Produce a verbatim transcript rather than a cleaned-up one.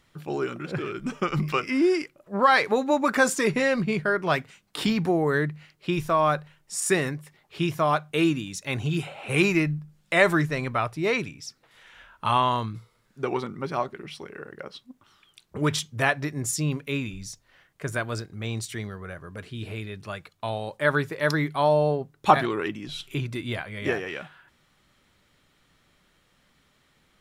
fully understood. But he, right. Well, well, because to him, he heard like keyboard, he thought synth, he thought eighties, and he hated everything about the eighties. Um, that wasn't Metallica or Slayer, I guess. Which that didn't seem eighties because that wasn't mainstream or whatever. But he hated like all everything, every all popular eighties. He did, yeah, yeah, yeah, yeah, yeah. yeah.